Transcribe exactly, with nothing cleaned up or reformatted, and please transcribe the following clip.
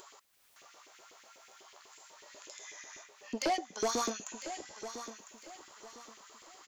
Dead Blonde, Dead Blonde, Dead Blonde.